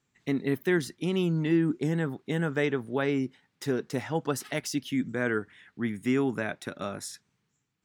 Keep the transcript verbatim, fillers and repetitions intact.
And if there's any new innov- innovative way to, to help us execute better, reveal that to us.